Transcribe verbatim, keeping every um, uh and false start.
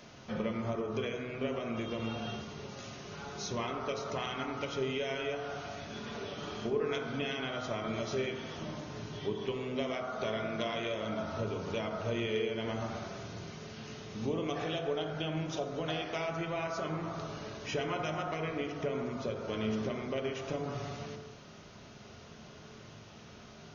ब्रह्मरुद्रेन्द्रवन्दितं स्वान्तस्थानन्तशय्याय पूर्णज्ञानरसार्णसे उत्तुङ्गवाक्तरङ्गाय नभदुग्धाभ्यये नमः। गुरुमखिलगुणज्ञं सद्गुणैकाधिवासं शमदः परिनिष्ठं सत्त्वनिष्ठं वरिष्ठं